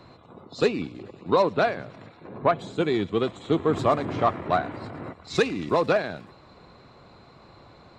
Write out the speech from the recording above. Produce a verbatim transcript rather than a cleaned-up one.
C. Rodin. Crush cities with its supersonic shock blast. C. Rodin.